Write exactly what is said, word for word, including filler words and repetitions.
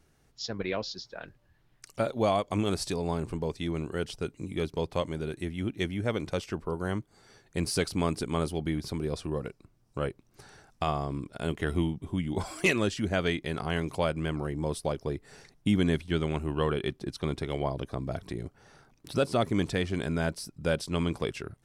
somebody else has done. Uh, well, I'm going to steal a line from both you and Rich that you guys both taught me, that if you if you haven't touched your program in six months, it might as well be somebody else who wrote it, right? Um, I don't care who, who you are, unless you have a an ironclad memory, most likely. Even if you're the one who wrote it, it it's going to take a while to come back to you. So that's documentation, and that's that's nomenclature.